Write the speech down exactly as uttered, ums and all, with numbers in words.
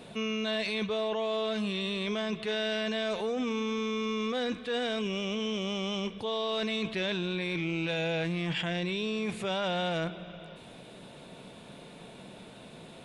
إن إبراهيم كان أمة قانتا لله حنيفا